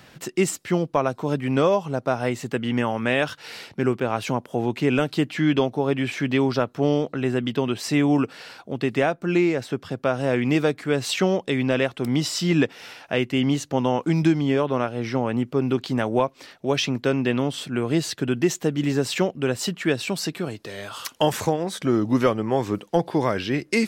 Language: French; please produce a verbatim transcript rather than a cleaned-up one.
Espion par la Corée du Nord, l'appareil s'est abîmé en mer, mais l'opération a provoqué l'inquiétude en Corée du Sud et au Japon. Les habitants de Séoul ont été appelés à se préparer à une évacuation et une alerte aux missiles a été émise pendant une demi-heure dans la région Nippon d'Okinawa. Washington dénonce le risque de déstabilisation de la situation sécuritaire. En France, le gouvernement veut encourager et